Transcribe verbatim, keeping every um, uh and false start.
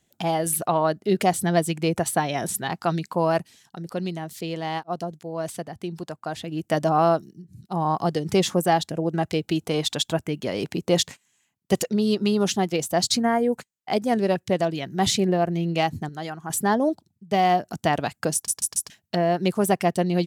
Ez a, ők ezt nevezik data science-nek, amikor, amikor mindenféle adatból szedett inputokkal segíted a, a, a döntéshozást, a roadmap építést, a stratégiai építést. Tehát mi, mi most nagyrészt ezt csináljuk. Egyenlőre például ilyen machine learninget nem nagyon használunk, de a tervek közt. Még hozzá kell tenni, hogy